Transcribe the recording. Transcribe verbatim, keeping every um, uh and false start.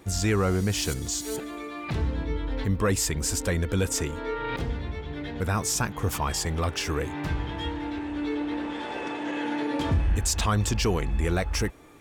zero emissions, embracing sustainability without sacrificing luxury. It's time to join the electric